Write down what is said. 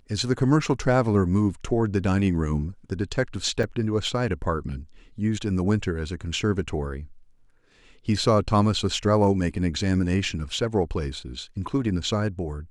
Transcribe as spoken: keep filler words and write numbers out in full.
As the commercial traveler moved toward the dining room, the detective stepped into a side apartment, used in the winter as a conservatory. He saw Thomas Ostrello make an examination of several places, including the sideboard.